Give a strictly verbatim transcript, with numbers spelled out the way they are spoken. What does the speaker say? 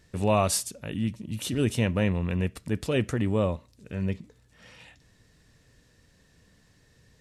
they've lost, you you really can't blame them, and they they played pretty well, and they